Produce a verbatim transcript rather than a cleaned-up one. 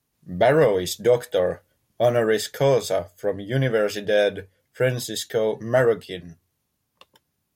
Barrow is Doctor Honoris Causa from Universidad Francisco Marroquin.